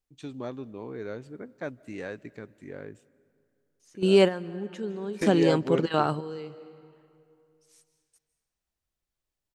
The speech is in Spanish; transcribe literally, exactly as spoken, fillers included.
muchos malos, no, era, eso eran cantidades de cantidades. Sí, Era, eran muchos, ¿no? Y tenía salían por muertos. debajo de...